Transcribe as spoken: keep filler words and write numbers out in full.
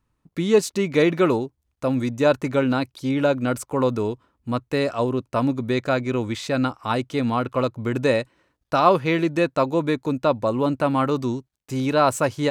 PhD. ಗೈಡ್ಗಳು ತಮ್ ವಿದ್ಯಾರ್ಥಿಗಳ್ನ ಕೀಳಾಗ್ ನಡ್ಸ್ಕೊಳದು ಮತ್ತೆ ಅವ್ರು ತಮ್ಗ್ ಬೇಕಾಗಿರೋ ವಿಷ್ಯನ ಆಯ್ಕೆ ಮಾಡ್ಕೊಳಕ್ ಬಿಡ್ದೇ ತಾವ್ ಹೇಳಿದ್ದೇ ತಗೋಬೇಕೂಂತ ಬಲ್ವಂತ ಮಾಡೋದು ತೀರ ಅಸಹ್ಯ.